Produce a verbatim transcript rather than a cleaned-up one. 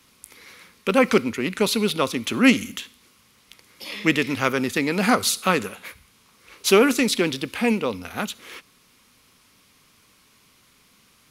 But I couldn't read because there was nothing to read. We didn't have anything in the house either. So everything's going to depend on that.